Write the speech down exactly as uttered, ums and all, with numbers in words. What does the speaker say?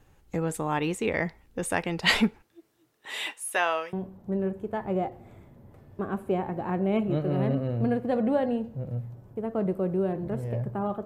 it was a lot easier the second time. So menurut kita agak, maaf ya, agak aneh gitu kan. Mm-hmm. Menurut kita berdua nih, mm-hmm. kita kode-kodean terus yeah. kayak ketawa